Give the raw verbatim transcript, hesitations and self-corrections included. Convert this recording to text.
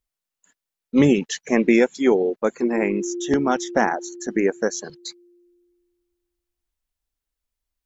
Meat can be a fuel but contains too much fat to be efficient.